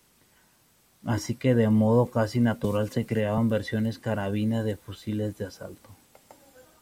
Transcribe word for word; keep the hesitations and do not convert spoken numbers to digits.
Así que de modo casi natural se creaban versiones carabinas de fusiles de asalto.